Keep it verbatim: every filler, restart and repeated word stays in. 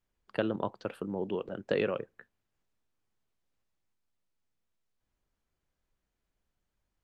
نتكلم اكتر في الموضوع ده، انت ايه رأيك؟